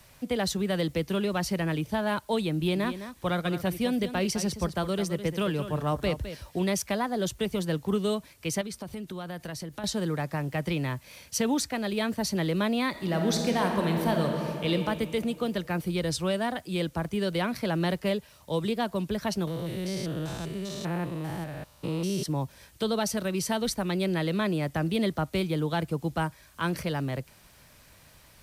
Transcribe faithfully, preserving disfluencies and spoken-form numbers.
La subida del petróleo va a ser analizada hoy en Viena por la Organización de Países Exportadores de Petróleo, por la OPEP, una escalada en los precios del crudo que se ha visto acentuada tras el paso del huracán Katrina. Se buscan alianzas en Alemania y la búsqueda ha comenzado. El empate técnico entre el canciller Schröder y el partido de Angela Merkel obliga a complejas negociaciones. Todo va a ser revisado esta mañana en Alemania, también el papel y el lugar que ocupa Angela Merkel.